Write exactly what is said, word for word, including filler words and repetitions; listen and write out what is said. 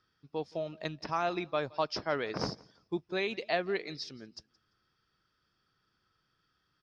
performed entirely by Hutch Harris, who played every instrument.